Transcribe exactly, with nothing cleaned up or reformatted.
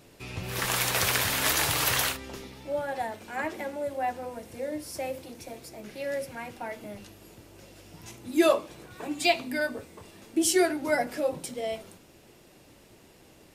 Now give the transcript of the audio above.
What up? I'm Emily Weber with your safety tips, and here is my partner. Yo, I'm Jack Gerber. Be sure to wear a coat today.